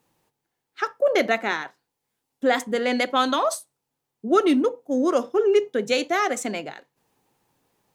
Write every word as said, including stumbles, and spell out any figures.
hakkunde Dakar place de l'indépendance woni nokku wuro hollitto jeytare Sénégal